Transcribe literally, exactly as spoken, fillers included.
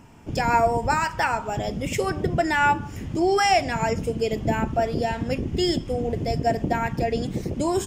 ਚਾਓ ਵਾਤਾਵਰਨ ਸ਼ੁੱਧ ਬਣਾ, ਦੂਏ ਨਾਲ ਚੁਗਿਰਦਾਂ ਭਰੀਆਂ ਮਿੱਟੀ ਧੂੜ ਤੇ ਗਰਦਾਂ ਚੜੀ।